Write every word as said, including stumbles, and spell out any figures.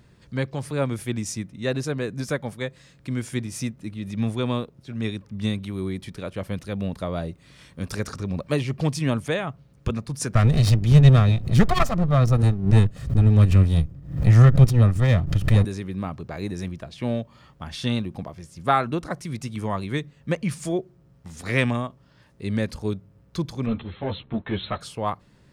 Mes confrères me félicitent. Il y a de ces de ces confrères qui me félicitent et qui me disent, bon, vraiment, tu le mérites bien, Guy, oui, oui, tu, tu as fait un très bon travail. Un très, très, très bon travail. Mais je continue à le faire pendant toute cette année. J'ai bien démarré. Je commence à préparer ça dans, dans, dans le mois de janvier. Et je vais continuer à le faire. Parce qu'il y a des événements à préparer, des invitations, machin, le compas festival, d'autres activités qui vont arriver. Mais il faut vraiment mettre toute notre force pour que ça soit